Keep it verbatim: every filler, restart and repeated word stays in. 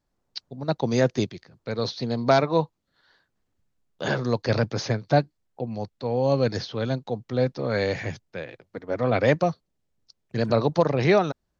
como una comida típica, pero sin embargo, lo que representa como toda Venezuela en completo es este, primero la arepa. Sin embargo, por región.